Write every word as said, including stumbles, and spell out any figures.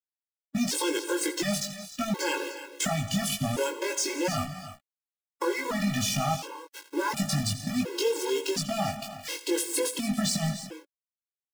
Need to find a perfect gift? Don't panic. Try gift mode on Etsy now. Are you ready to shop? Rakuten's Big Give Week is back. Get fifteen percent